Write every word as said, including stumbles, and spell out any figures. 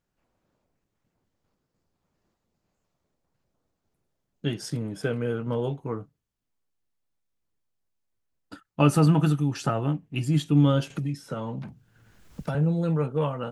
E sim, isso é mesmo uma loucura. Olha, sabes uma coisa que eu gostava? Existe uma expedição, pá, eu não me lembro agora,